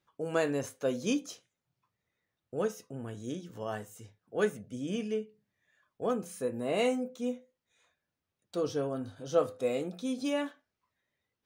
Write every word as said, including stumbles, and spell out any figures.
у мене стоїть ось у моїй вазі. Ось білі, он синенькі, теж он жовтенькі є.